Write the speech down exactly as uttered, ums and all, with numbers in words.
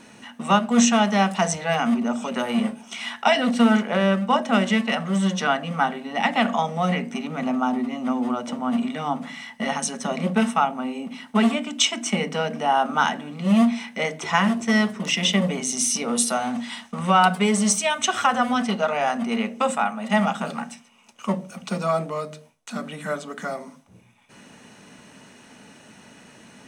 و گشاده پذیرایم بوده خداییه. آی دکتر با توجه که امروز جانی معلولیل اگر آمار دیریم ال معلولیل نوولاتمان ایلام حضرت عالی بفرمایید و یک چه تعداد معلولین تحت پوشش بهزیستی استادن و بهزیستی هم چه خدماتی دارن دیرک بفرمایید همه خدمت. خب ابتداً باید تبریک عرض بکنم